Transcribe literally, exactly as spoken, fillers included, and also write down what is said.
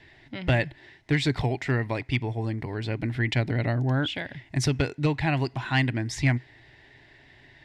Mm-hmm. But there's a culture of like people holding doors open for each other at our work. Sure. And so, but they'll kind of look behind them and see them.